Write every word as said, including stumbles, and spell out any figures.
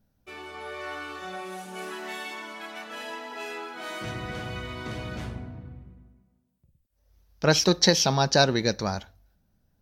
પ્રસ્તુત છે સમાચાર વિગતવાર.